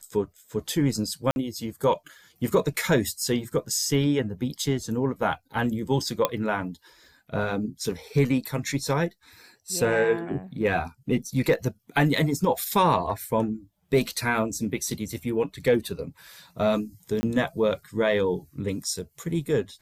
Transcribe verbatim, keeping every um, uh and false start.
for for two reasons. One is you've got you've got the coast, so you've got the sea and the beaches and all of that, and you've also got inland, um, sort of hilly countryside. So yeah, yeah it's you get the and and it's not far from big towns and big cities if you want to go to them. Um, the Network Rail links are pretty good